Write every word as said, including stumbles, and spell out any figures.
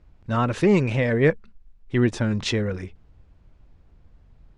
"Not a thing, Harriet," he returned cheerily.